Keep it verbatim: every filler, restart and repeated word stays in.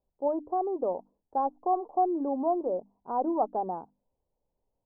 ᱯᱚᱭᱴᱷᱟᱱᱤ ᱫᱚ ᱠᱟᱥᱠᱚᱢ ᱠᱷᱚᱱ ᱞᱩᱢᱟᱹᱝ ᱨᱮ ᱟᱹᱨᱩ ᱟᱠᱟᱱᱟ।